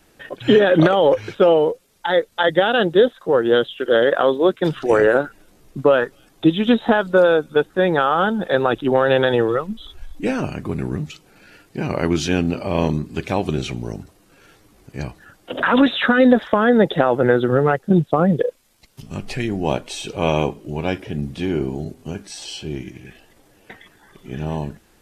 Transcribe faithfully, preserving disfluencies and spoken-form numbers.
Yeah, no. So I, I got on Discord yesterday. I was looking for you, but did you just have the, the thing on and like you weren't in any rooms? Yeah, I go into rooms. Yeah, I was in um, the Calvinism room. Yeah. I was trying to find the Calvinism room. I couldn't find it. I'll tell you what, uh, what I can do, let's see, you know,